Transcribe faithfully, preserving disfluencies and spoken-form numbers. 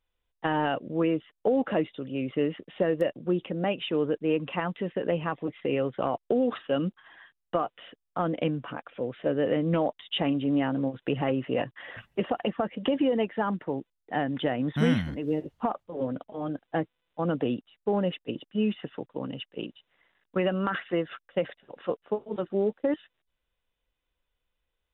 uh, with all coastal users so that we can make sure that the encounters that they have with seals are awesome but unimpactful, so that they're not changing the animal's behaviour. If I, if I could give you an example, um, James, mm. recently we had a pup born on a on a beach, Cornish beach, beautiful Cornish beach, with a massive cliff top full of walkers.